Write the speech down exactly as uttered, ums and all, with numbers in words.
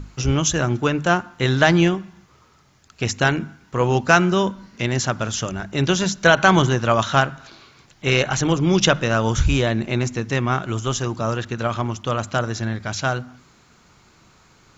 no se dan cuenta el daño que están provocando en esa persona. Entonces tratamos de trabajar, eh, hacemos mucha pedagogía en, en este tema, los dos educadores que trabajamos todas las tardes en el Casal.